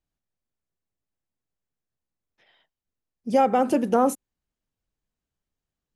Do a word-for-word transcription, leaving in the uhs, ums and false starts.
Ya ben tabii dans